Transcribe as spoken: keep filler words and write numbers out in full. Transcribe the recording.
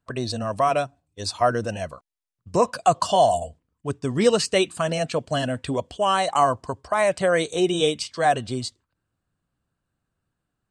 properties in Arvada is harder than ever. Book a call with the Real Estate Financial Planner to apply our proprietary eighty-eight strategies